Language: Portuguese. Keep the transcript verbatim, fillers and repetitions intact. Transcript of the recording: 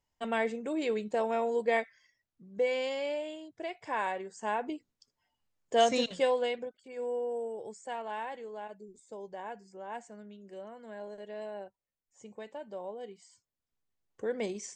na margem do rio, então é um lugar bem precário, sabe? Tanto que Sim. eu lembro que o, o salário lá dos soldados lá, se eu não me engano, ela era cinquenta dólares por mês.